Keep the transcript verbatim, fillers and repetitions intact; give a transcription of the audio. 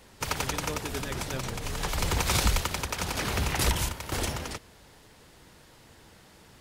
We can go to the next level.